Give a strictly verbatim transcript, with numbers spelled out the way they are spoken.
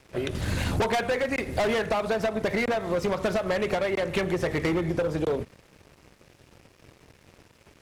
वो कहते हैं कि जी ये अल्ताफ हुसैन साहब की तकरीर है, वसीम अख्तर साहब मैं नहीं कर रहा, ये एमकेएम की सेक्रेटेरिएट की तरफ से जो